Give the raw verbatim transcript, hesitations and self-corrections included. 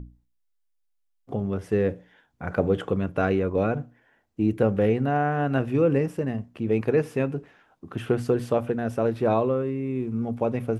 como você acabou de comentar aí agora, e também na, na violência, né, que vem crescendo, o que os professores sofrem na sala de aula e não podem fazer